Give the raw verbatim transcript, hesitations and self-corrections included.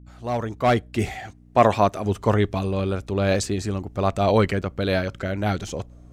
Laurin kaikki parhaat avut koripalloille tulee esiin silloin, kun pelataan oikeita pelejä, jotka ei näytös ottaa.